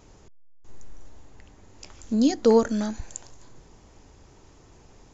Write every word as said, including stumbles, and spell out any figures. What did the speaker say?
не дорна